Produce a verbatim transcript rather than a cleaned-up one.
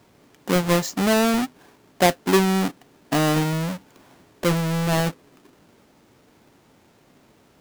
There was no doubling and